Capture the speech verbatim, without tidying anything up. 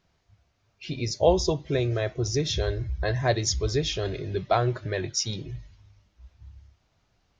He is also playing my position and had his position in the Bank Melli team.